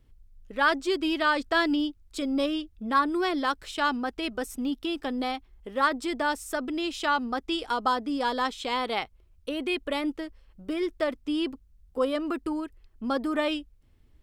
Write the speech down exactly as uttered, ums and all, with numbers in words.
राज्य दी राजधानी चेन्नई नानुए लक्ख शा मते बसनीकें कन्नै राज्य दा सभनें शा मती अबादी आह्‌ला शैह्‌र ऐ, एह्‌दे परैंत्त बिल तरतीब कोयंबटूर, मदुराई